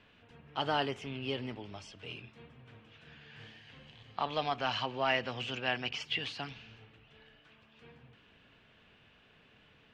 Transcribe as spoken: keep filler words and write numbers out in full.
Adaletin yerini bulması beyim. Ablama da Havva'ya da huzur vermek istiyorsan